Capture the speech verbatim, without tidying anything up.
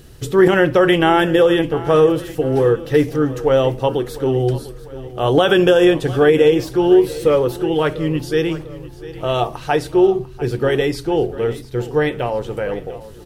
There's three hundred thirty-nine million dollars proposed for K through twelve public schools, eleven million dollars to grade A schools. So a school like Union City uh, High School is a grade A school. There's there's grant dollars available.